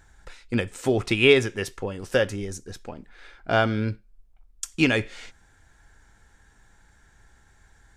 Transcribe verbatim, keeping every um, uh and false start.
you know, forty years at this point, or thirty years at this point. Um, you know,